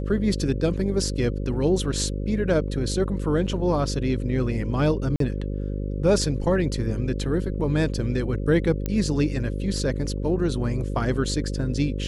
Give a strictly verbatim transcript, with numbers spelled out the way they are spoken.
Previous to the dumping of a skip, the rolls were speeded up to a circumferential velocity of nearly a mile a minute, thus imparting to them the terrific momentum that would break up easily in a few seconds boulders weighing five or six tons each.